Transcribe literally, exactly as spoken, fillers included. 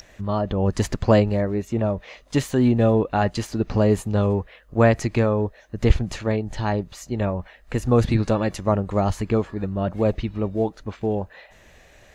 mud or just the playing areas, you know, just so you know, uh, just so the players know where to go, the different terrain types, you know, because most people don't like to run on grass, they go through the mud where people have walked before.